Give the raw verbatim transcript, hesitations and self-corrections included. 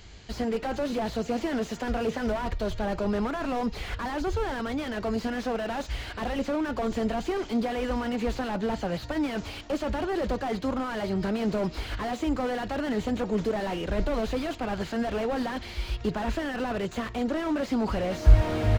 Sindicatos y asociaciones están realizando actos para conmemorarlo. A las doce de la mañana, Comisiones Obreras ha realizado una concentración, ya ha leído un manifiesto en la Plaza de España. Esta tarde le toca el turno al Ayuntamiento. A las cinco de la tarde en el Centro Cultural Aguirre. Todos ellos para defender la igualdad y para frenar la brecha entre hombres y mujeres.